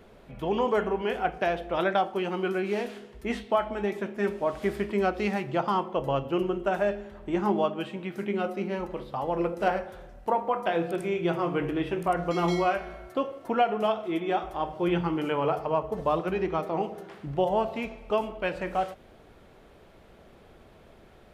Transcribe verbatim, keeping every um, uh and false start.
दोनों बेडरूम में attach toilet आपको यहाँ मिल रही है। इस पार्ट में देख सकते हैं पॉट की फिटिंग आती है, यहाँ आपका बाथरूम बनता है, यहाँ वॉश बेसिन की फिटिंग आती है, ऊपर शावर लगता है, प्रॉपर टाइल्स लगी, यहाँ वेंटिलेशन पार्ट बना हुआ है। तो खुला डुला एरिया आपको यहाँ मिलने वाला है। अब आपको बालकनी दिखाता हूँ, बहुत ही कम पैसे का